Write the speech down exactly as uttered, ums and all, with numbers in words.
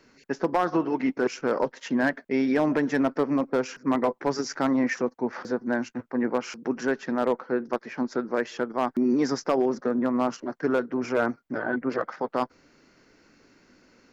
Jest to bardzo długi też odcinek i on będzie na pewno też wymagał pozyskania środków zewnętrznych, ponieważ w budżecie na rok dwa tysiące dwudziesty drugi nie zostało uwzględniona aż na tyle duże, duża kwota